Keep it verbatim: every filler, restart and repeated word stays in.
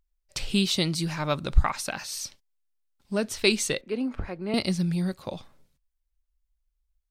expectations you have of the process. Let's face it, getting pregnant is a miracle.